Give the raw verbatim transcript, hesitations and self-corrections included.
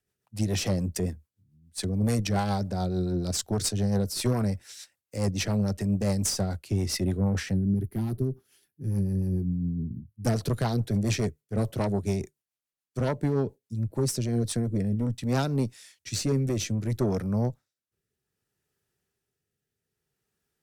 di recente. Secondo me già dalla scorsa generazione è diciamo una tendenza che si riconosce nel mercato. Ehm, d'altro canto invece però trovo che proprio in questa generazione qui, negli ultimi anni, ci sia invece un ritorno